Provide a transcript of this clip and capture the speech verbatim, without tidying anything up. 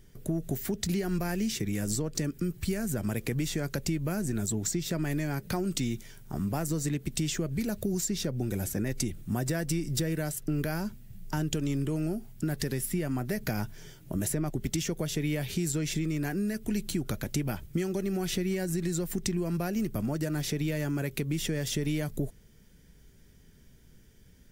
kufutilia mbali sheria zote mpya za marekebisho ya katiba zinazohusisha maeneo ya kaunti ambazo zilipitishwa bila kuhusisha bunge la seneti. Majaji Jairus Nga, Anthony Ndungu na Teresia Madheka wamesema kupitishwa kwa sheria hizo ishirini na nne kulikiuka katiba. Miongoni mwa sheria zilizofutiliwa mbali ni pamoja na sheria ya marekebisho ya sheria ku